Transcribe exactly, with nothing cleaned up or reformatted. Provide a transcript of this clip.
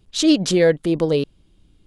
She jeered feebly.